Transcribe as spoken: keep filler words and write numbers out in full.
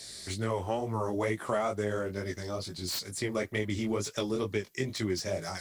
there's no home or away crowd there and anything else. It just, it seemed like maybe he was a little bit into his head. I,